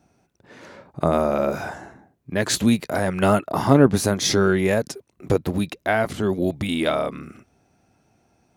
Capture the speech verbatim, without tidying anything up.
Uh, next week, I am not one hundred percent sure yet, but the week after will be um,